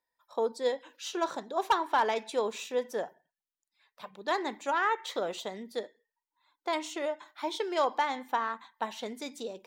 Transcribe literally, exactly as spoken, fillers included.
猴子试了很多方法来救狮子，他不断地抓扯绳子，但是还是没有办法把绳子解